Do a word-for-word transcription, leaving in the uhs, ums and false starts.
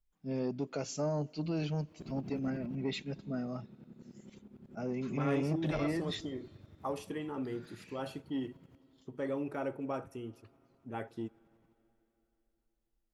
é, educação, tudo eles vão, vão ter mais, um investimento maior. Aí, Mas em relação eles... assim, aos treinamentos, tu acha que tu pegar um cara com batente daqui